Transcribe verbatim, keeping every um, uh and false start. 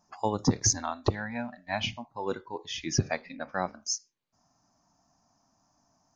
politics in Ontario and national political issues affecting the province.